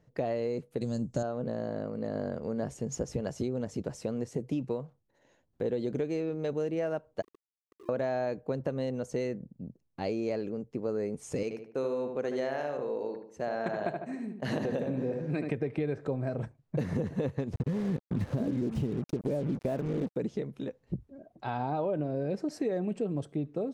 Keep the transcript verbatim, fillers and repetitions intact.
Nunca he experimentado una, una, una sensación así, una situación de ese tipo, pero yo creo que me podría adaptar. Ahora cuéntame, no sé, ¿hay algún tipo de insecto por allá? O quizá Depende de qué te quieres comer. algo que, que pueda picarme, por ejemplo. Ah, bueno, eso sí, hay muchos mosquitos.